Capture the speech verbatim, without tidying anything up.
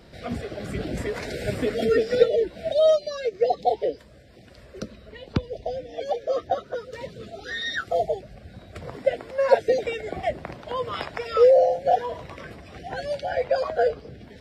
I'm sick, I'm sick, I'm sick, I'm sick, I'm sick. Oh my god! Oh, that's massive! Oh my god! Oh my god!